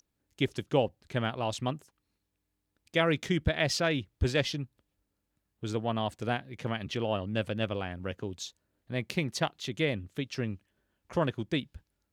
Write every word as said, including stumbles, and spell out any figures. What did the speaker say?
Gift of God, came out last month. Gary Cooper S A, Possession, was the one after that. It came out in July on Never Neverland Records. And then King Touch again, featuring Chronicle Deep,